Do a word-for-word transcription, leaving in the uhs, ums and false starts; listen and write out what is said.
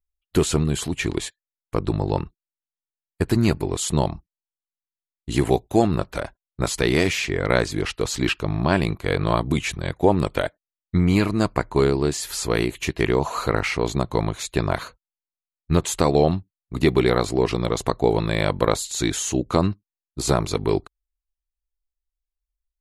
«Что со мной случилось?» — подумал он. Это не было сном. Его комната, настоящая, разве что слишком маленькая, но обычная комната, мирно покоилась в своих четырех хорошо знакомых стенах. Над столом, где были разложены распакованные образцы сукон, зам забыл